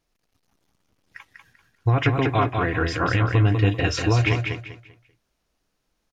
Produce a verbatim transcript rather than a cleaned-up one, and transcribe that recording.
Logical operators are implemented as logic.